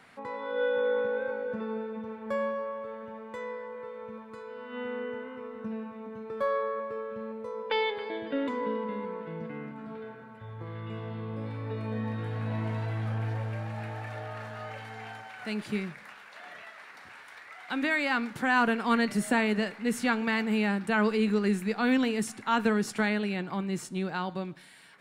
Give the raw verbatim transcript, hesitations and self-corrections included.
Thank you. I'm very um, proud and honoured to say that this young man here, Daryl Eagle, is the only other Australian on this new album.